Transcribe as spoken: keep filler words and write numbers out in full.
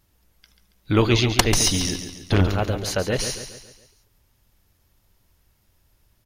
L'origine précise de Rhadamsadès